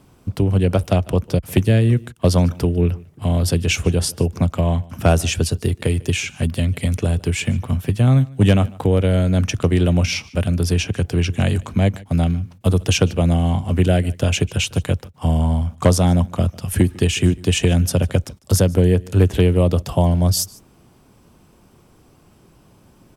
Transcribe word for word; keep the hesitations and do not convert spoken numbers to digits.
túl, hogy a betápot figyeljük, azon túl az egyes fogyasztóknak a fázisvezetékeit is egyenként lehetőségünk van figyelni. Ugyanakkor nem csak a villamos berendezéseket vizsgáljuk meg, hanem adott esetben a, a világítási testeket, a kazánokat, a fűtési, hűtési rendszereket, az ebből létrejövő adathalmazt